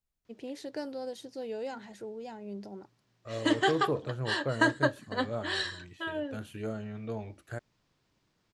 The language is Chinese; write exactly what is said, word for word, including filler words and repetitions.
你平时更多的是做有氧还是无氧运动呢？呃，我都做，但是我个人更喜欢有氧运动一些，但是有氧运动开